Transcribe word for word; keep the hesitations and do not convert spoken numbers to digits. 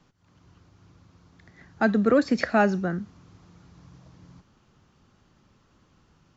отбросить хазбен